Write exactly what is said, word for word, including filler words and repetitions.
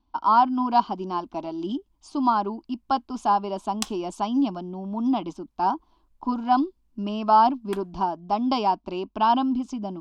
ಆರುನೂರ ಹದಿನಾಲ್ಕರಲ್ಲಿ ಸುಮಾರು ಇಪ್ಪತ್ತು ಸಾವಿರ ಸಂಖ್ಯೆಯ ಸೈನ್ಯವನ್ನು ಮುನ್ನಡೆಸುತ್ತಾ ಖುರ್ರಂ ಮೇವಾರ್ ವಿರುದ್ಧ ದಂಡಯಾತ್ರೆ ಪ್ರಾರಂಭಿಸಿದನು.